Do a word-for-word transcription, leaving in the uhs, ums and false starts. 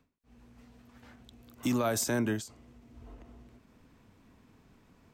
Eli Sanders.